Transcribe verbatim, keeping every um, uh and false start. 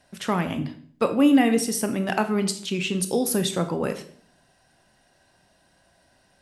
of trying. But we know this is something that other institutions also struggle with.